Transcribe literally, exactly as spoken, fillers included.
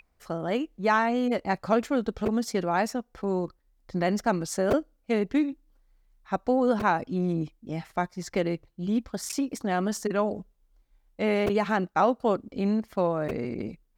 Frederik. Jeg er Cultural Diplomacy Advisor på den danske ambassade her i byen. Har boet her i, ja faktisk er det lige præcis nærmest et år. Jeg har en baggrund inden for